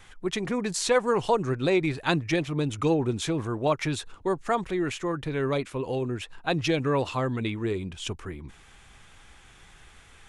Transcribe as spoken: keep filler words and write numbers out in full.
which included several hundred ladies' and gentlemen's gold and silver watches, were promptly restored to their rightful owners, and general harmony reigned supreme.